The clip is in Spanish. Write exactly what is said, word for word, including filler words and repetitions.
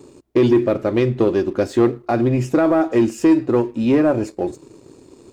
El Departamento de Educación administraba el centro y era responsable